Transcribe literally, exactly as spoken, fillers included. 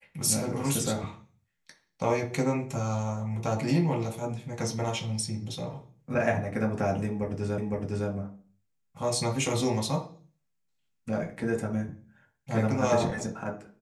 بس لا بس البرونز صح. بصراحة. طيب كده انت متعادلين ولا في حد فينا كسبان عشان نسيب بصراحة؟ لا احنا كده متعادلين برضه زي ما. خلاص مفيش عزومة صح؟ لا كده تمام. يعني كده محدش كده. عازم حد.